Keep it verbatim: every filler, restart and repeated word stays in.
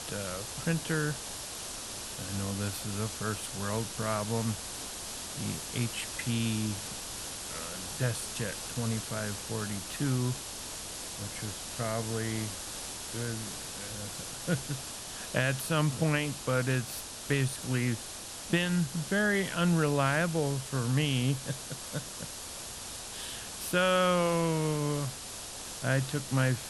uh, printer. I know this is a first world problem. The H P uh, DeskJet twenty-five forty-two, which was probably good uh, at some point, but it's basically been very unreliable for me. So I took my